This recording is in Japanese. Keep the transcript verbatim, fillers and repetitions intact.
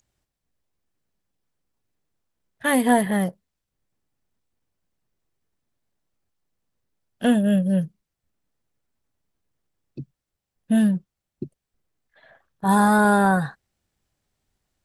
はいはいはい。うんうんうん。うん。ああ。